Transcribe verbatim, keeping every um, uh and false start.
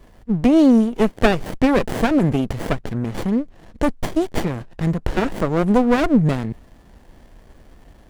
Be, if thy spirit summon thee to such a mission, the teacher and apostle of the red men.